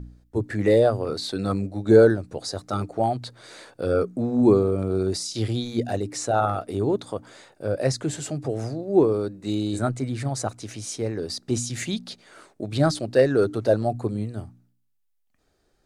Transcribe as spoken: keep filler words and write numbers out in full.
populaires euh, se nomment Google pour certains quants, euh, ou euh, Siri, Alexa et autres. Euh, est-ce que ce sont pour vous euh, des intelligences artificielles spécifiques ou bien sont-elles totalement communes ?